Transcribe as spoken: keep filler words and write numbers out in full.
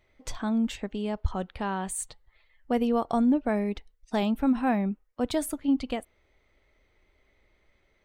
Tongue Trivia Podcast. Whether you are on the road, playing from home, or just looking to get